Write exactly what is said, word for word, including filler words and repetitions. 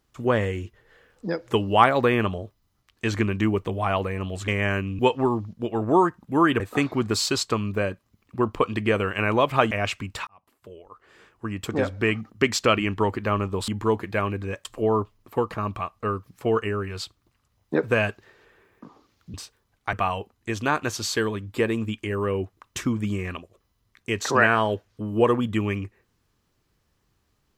way, yep. the wild animal is going to do what the wild animals. And what we're what we're wor- worried, I think, with the system that we're putting together, and I love how Ashby top four, where you took yep. this big big study and broke it down into those. You broke it down into that four four compound or four areas yep. that about is not necessarily getting the arrow to the animal. It's Correct. Now what are we doing